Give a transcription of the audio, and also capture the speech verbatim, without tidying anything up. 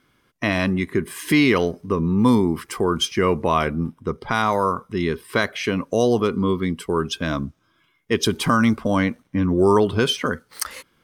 And you could feel the move towards Joe Biden, the power, the affection, all of it moving towards him. It's a turning point in world history.